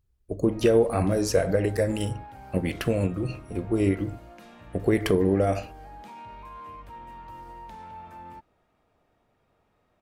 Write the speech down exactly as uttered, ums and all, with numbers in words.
okuggyawo amazzi agalegamye mu bitundu ebweru okwetooloola